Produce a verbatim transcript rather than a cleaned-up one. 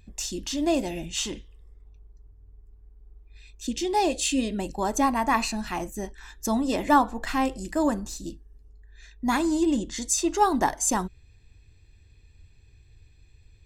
体制内的人士。体制内去美国、加拿大生孩子，总也绕不开一个问题，难以理直气壮地向